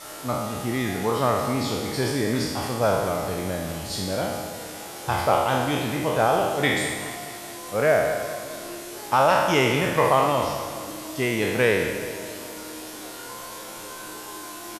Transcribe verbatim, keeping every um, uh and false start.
να χειρίζεται. Μπορώ να θυμίσω ότι ξέρεις τι, εμείς αυτά τα αεροπλάνα περιμένουμε σήμερα. Αυτά. Αν βγει οτιδήποτε άλλο, ρίξτε. Ωραία. Αλλά τι έγινε, προφανώς και οι Εβραίοι